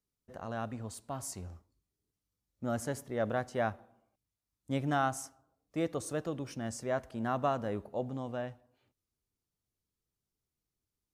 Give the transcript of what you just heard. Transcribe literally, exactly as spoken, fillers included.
ale aby ho spasil. Milé sestry a bratia, nech nás tieto svetodušné sviatky nabádajú k obnove